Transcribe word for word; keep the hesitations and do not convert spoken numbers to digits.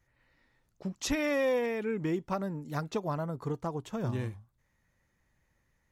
국채를 매입하는 양적 완화는 그렇다고 쳐요. 예.